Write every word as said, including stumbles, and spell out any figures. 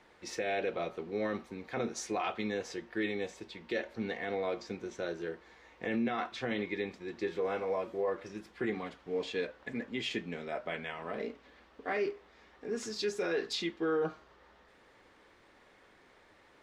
you said about the warmth and kind of the sloppiness or grittiness that you get from the analog synthesizer. And I'm not trying to get into the digital analog war because it's pretty much bullshit, and you should know that by now, right? Right? And this is just a cheaper